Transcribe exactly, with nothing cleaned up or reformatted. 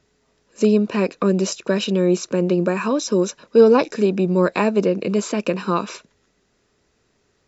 the impact on discretionary spending by households will likely be more evident in the second half